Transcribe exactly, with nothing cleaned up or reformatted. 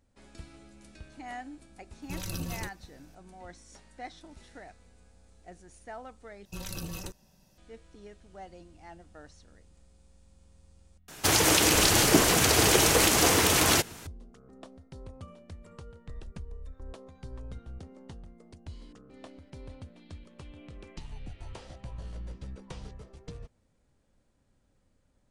Ken, I can't imagine a more special trip as a celebration of the fiftieth wedding anniversary.